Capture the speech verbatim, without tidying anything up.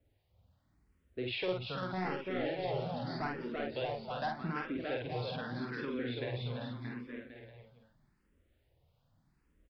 They should serve as but that cannot be said for certain until there's any.